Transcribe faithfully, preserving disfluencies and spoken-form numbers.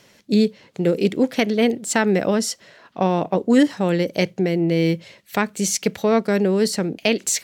i et ukendt land sammen med os, og, og udholde, at man øh, faktisk skal prøve at gøre noget, som alt